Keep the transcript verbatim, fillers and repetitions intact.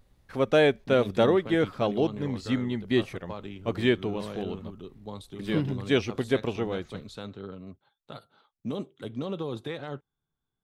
хватает в дороге холодным зимним вечером. А где это у вас холодно? Где, где же, где проживаете?